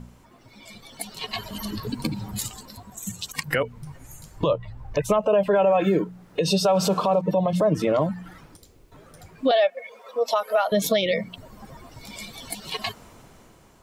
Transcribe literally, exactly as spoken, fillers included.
Go. Look, it's not that I forgot about you. It's just I was so caught up with all my friends, you know? Whatever. We'll talk about this later.